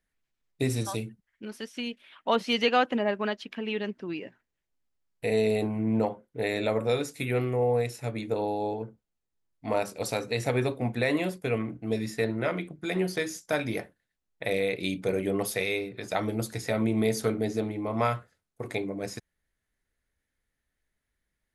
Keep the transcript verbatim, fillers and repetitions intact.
Sí, sí, sí. No sé si, o si has llegado a tener alguna chica libre en tu vida. Eh, no, eh, la verdad es que yo no he sabido más, o sea, he sabido cumpleaños, pero m- me dicen, ah, mi cumpleaños es tal día. Eh, y pero yo no sé, es- a menos que sea mi mes o el mes de mi mamá, porque mi mamá es